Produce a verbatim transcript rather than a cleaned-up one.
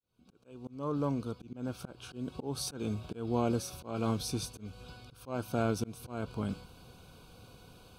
that they will no longer be manufacturing or selling their wireless fire alarm system, the five thousand Firepoint.